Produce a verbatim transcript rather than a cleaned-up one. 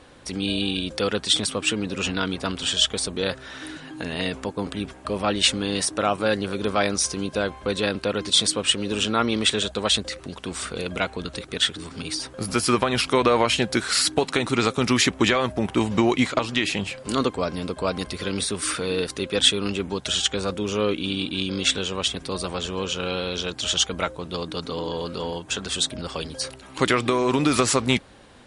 Tymi teoretycznie słabszymi drużynami tam troszeczkę sobie pokomplikowaliśmy sprawę, nie wygrywając z tymi, tak jak powiedziałem, teoretycznie słabszymi drużynami. Myślę, że to właśnie tych punktów brakło do tych pierwszych dwóch miejsc. Zdecydowanie szkoda właśnie tych spotkań, które zakończyły się podziałem punktów, było ich aż dziesięć. No dokładnie, dokładnie. Tych remisów w tej pierwszej rundzie było troszeczkę za dużo i, i myślę, że właśnie to zaważyło, że, że troszeczkę brakło do, do, do, do przede wszystkim do Chojnic. Chociaż do rundy zasadniczej